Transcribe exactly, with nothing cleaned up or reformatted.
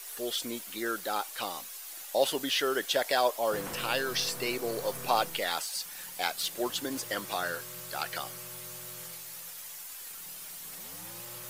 full sneak gear dot com. Also be sure to check out our entire stable of podcasts at sportsmans empire dot com.